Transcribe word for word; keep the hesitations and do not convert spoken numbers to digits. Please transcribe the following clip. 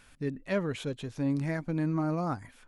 Did ever such a thing happen in my life?